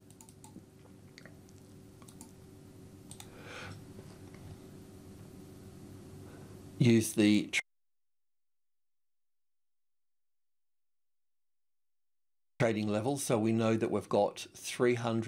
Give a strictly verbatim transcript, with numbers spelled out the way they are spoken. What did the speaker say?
Use the trading levels, so we know that we've got three hundred